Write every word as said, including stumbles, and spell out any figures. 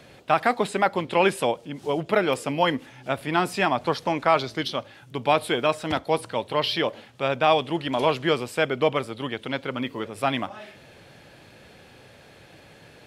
Da, kako sam ja kontrolisao i upravljao sam mojim finansijama, to što on kaže slično dobacuje, da sam ja kockao, trošio, dao drugima, loš bio za sebe, dobar za druge, to ne treba nikoga da zanima.